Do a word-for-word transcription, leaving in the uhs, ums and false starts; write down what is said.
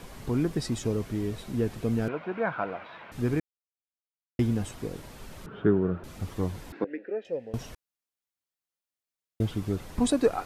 Πολύ λέτε εσύ ισορροπίες, γιατί το μυαλό του δεν πρέπει να χαλάσει. Δεν πρέπει να γίνει να σου πει. Σίγουρα, αυτό. Ο μικρός όμως. Πώς θα το...